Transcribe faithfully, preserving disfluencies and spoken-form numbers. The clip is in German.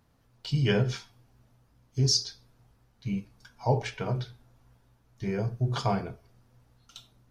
Kiew ist die Hauptstadt der Ukraine.